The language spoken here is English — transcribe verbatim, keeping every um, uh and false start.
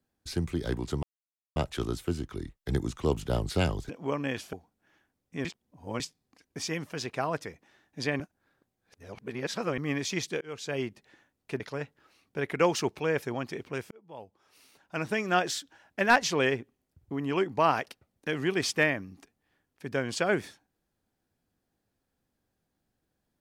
simply able to match others physically, and it was clubs down south. It weren't as full. It's the same physicality as in. I mean, it's just that our side could play, but it could also play if they wanted to play football. And I think that's, and actually, when you look back, it really stemmed for down south.